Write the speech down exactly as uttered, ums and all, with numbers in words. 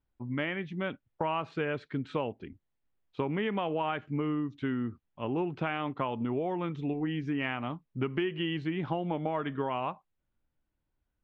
management process consulting. So me and my wife moved to a little town called New Orleans, Louisiana, the Big Easy, home of Mardi Gras.